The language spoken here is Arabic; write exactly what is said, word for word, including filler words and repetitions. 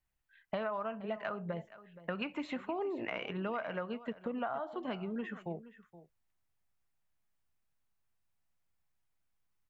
هيبقى وراه البلاك اوت بس. لو جبت الشيفون اللي هو لو جبت التل اقصد هجيب له شيفون.